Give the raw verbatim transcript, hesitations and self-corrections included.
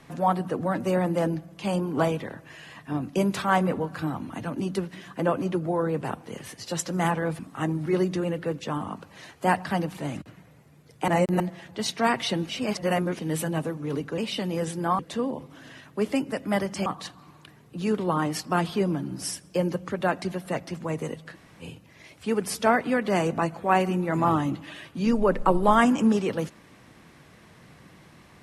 wanted that weren't there and then came later. Um, in time it will come. I don't need to I don't need to worry about this. It's just a matter of I'm really doing a good job. That kind of thing. And, I, and then distraction, she asked that meditation is another really good. Meditation is not a tool. We think that meditation is not utilized by humans in the productive, effective way that it could be. If you would start your day by quieting your mind, you would align immediately.